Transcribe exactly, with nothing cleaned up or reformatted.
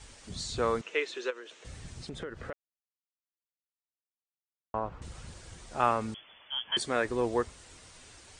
So in case there's ever some sort of pressure, uh, um, it's my like little work